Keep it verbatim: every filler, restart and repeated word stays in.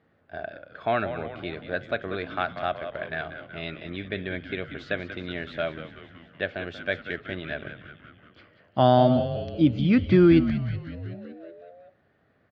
uh, carnivore keto. That's like a really hot topic right now, and and you've been doing keto for seventeen years, so I would definitely respect your opinion of it. Um, if you do it